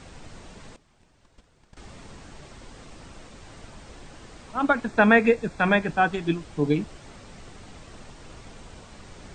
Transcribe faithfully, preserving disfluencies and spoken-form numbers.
हाँ, बट समय के समय के साथ ये विलुप्त हो गई।